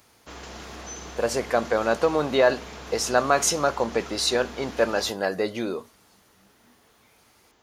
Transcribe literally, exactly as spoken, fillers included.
Tras el Campeonato Mundial, es la máxima competición internacional de judo.